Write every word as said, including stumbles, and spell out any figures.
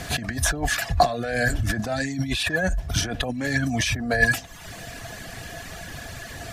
kibiców, ale wydaje mi się, że to my musimy